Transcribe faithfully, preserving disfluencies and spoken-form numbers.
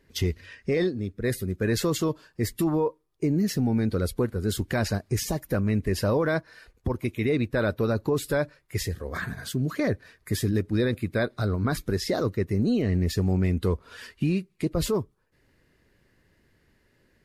Él, ni presto ni perezoso, estuvo en ese momento a las puertas de su casa exactamente esa hora porque quería evitar a toda costa que se robaran a su mujer, que se le pudieran quitar a lo más preciado que tenía en ese momento. ¿Y qué pasó?